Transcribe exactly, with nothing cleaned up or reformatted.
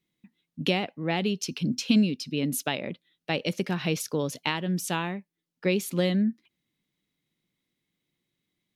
Get ready to continue to be inspired by Ithaca High School's Adam Saar, Grace Lim,